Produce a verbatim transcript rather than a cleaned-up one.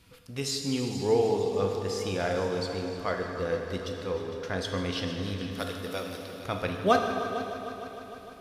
This new role of the C I O as being part of the digital transformation and even product development company. What? what